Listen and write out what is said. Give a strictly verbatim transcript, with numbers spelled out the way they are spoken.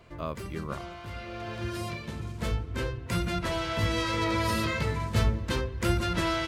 of Iran.